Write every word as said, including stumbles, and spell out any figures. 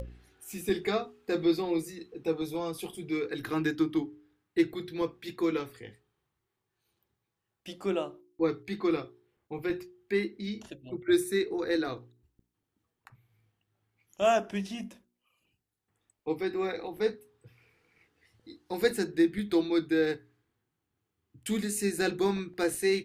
Si c'est le cas, t'as besoin aussi, t'as besoin surtout de El Grande Toto. Écoute-moi Piccola, frère. Piccola. Ouais, Piccola. En fait, Très bien. P-I-C-C-O-L-A. Ah, petite. En fait, ouais, en fait, en fait, ça débute en mode euh, tous les- ces albums passés